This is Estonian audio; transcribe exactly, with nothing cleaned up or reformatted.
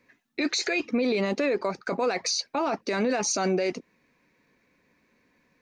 Ükskõik milline töökoht ka poleks, alati on ülesandeid.